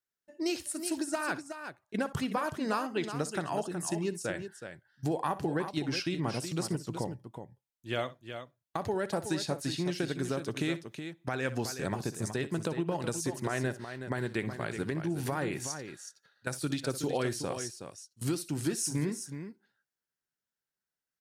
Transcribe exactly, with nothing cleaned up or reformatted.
nichts dazu gesagt. In einer privaten Nachricht, und das kann auch inszeniert sein, wo ApoRed ihr geschrieben hat. Hast du das mitbekommen? Ja, ja. ApoRed hat sich, hat sich hingestellt und gesagt, okay, okay, weil er wusste, er macht jetzt ein Statement darüber und das ist jetzt meine, meine Denkweise. Wenn du weißt, dass du dich dazu äußerst, wirst du wissen,